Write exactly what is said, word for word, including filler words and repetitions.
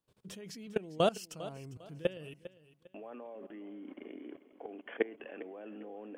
It takes even less time today. One of the concrete and well-known